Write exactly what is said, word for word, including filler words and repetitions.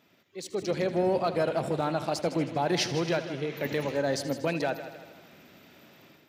इसको जो है वो अगर खुदा न खास्ता कोई बारिश हो जाती है, गड्ढे वगैरह इसमें बन जाते हैं,